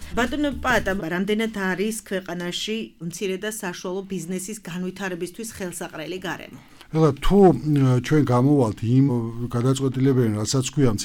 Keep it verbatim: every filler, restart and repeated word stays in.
ბატონო პაატა, რამდენად არის ქვეყანაში მცირე და საშუალო ბიზნესის განვითარებისთვის ხელსაყრელი გარემო? Ela თუ ჩვენ გამოვალთ იმ გადაწყვეტილებებიდან, რასაც ქვია